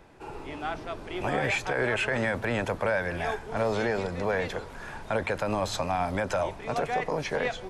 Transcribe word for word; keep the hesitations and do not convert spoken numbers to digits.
Но я считаю, решение принято правильное. Разрезать два этих ракетоносца на металл. А то что получается?